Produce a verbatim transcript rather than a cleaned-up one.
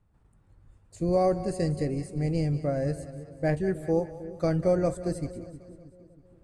Throughout the centuries, many empires battled for control of the city.